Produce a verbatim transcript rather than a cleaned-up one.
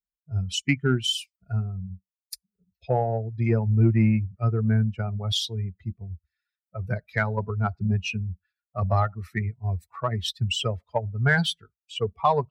uh, speakers, um, Paul, D L Moody, other men, John Wesley, people of that caliber, not to mention a biography of Christ himself called The Master. So